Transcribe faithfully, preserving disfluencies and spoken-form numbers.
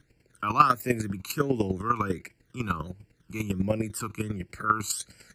a lot of things to be killed over, like, you know, getting your money taken, your purse,